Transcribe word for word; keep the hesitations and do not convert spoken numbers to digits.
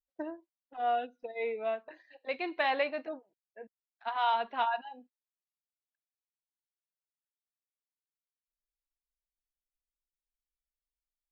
हाँ सही बात। लेकिन पहले के तो हाँ था ना।